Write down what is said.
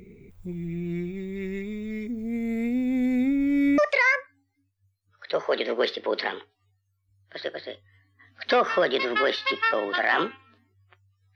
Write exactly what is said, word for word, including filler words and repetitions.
Утром. Кто ходит в гости по утрам? Постой, постой. Кто ходит в гости по утрам?